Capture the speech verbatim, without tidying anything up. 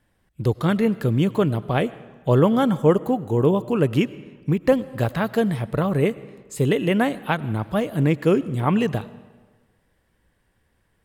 ᱫᱳᱠᱟᱱ ᱨᱮᱱ ᱠᱟᱹᱢᱤᱭᱟᱹ ᱠᱚ ᱱᱟᱯᱟᱭ ᱚᱞᱚᱝᱼᱟᱱ ᱦᱚᱲ ᱠᱚ ᱜᱚᱲᱚ ᱟᱠᱚ ᱞᱟᱹᱜᱤᱫ ᱢᱤᱫᱴᱟᱝ ᱜᱟᱛᱟᱠᱟᱱ ᱦᱮᱯᱨᱟᱣ ᱨᱮ ᱥᱮᱞᱮᱫ ᱞᱮᱱᱟᱭ ᱟᱨ ᱱᱟᱯᱟᱭ ᱟᱹᱱᱟᱹᱭᱠᱟᱹᱣᱮ ᱧᱟᱢ ᱞᱮᱫᱟ ᱾